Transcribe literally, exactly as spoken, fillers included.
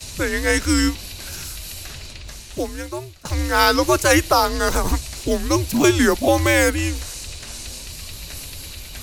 แต่ยังไงคือผมยังต้องทำงานแล้วก็ใช้ตังค์นะครับผมต้องช่วยเหลือพ่อแม่ที่